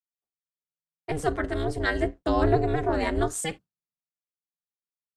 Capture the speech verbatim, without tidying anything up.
el soporte emocional de todo lo que me rodea. No sé